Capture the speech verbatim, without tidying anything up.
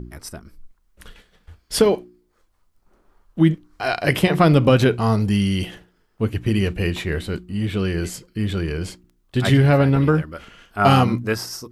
against them. So we, I can't find the budget on the Wikipedia page here. So it usually is, usually is. Did I you have a number? Either, but, um, um, this